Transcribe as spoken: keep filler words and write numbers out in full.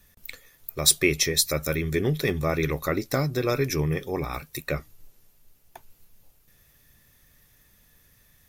La specie è stata rinvenuta in varie località della regione olartica.